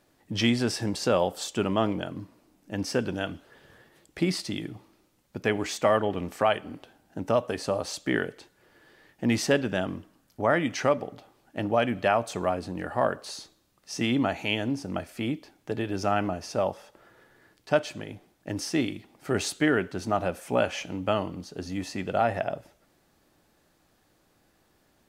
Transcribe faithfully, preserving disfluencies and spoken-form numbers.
Jesus himself stood among them and said to them, "Peace to you." But they were startled and frightened and thought they saw a spirit. And he said to them, "Why are you troubled? And why do doubts arise in your hearts? See my hands and my feet, that it is I myself. Touch me and see, for a spirit does not have flesh and bones, as you see that I have."